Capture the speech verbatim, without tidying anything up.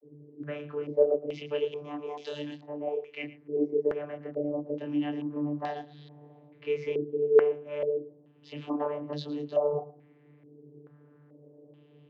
No incluido lo principal y lineamiento de nuestra ley, que necesariamente tenemos que terminar de implementar, que se inscribe, eh, se fundamenta sobre todo